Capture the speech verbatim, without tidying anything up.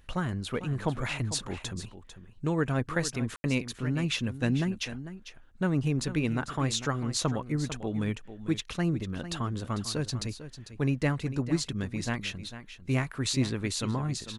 plans were incomprehensible to me, nor had I pressed him for any explanation of their nature, knowing him to be in that high-strung and somewhat irritable mood which claimed him at times of uncertainty, when he doubted the wisdom of his actions, the accuracies of his surmises,